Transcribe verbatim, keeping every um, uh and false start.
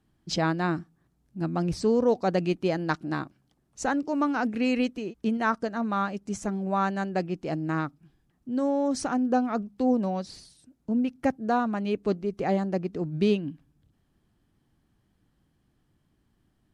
siya na, nga mangisuro kadagiti anak na. Saan ko mga agririti inaken ama iti sangwanan dagiti anak. No saan dang agtunos, umikat da manipod iti ayan dagiti ubing.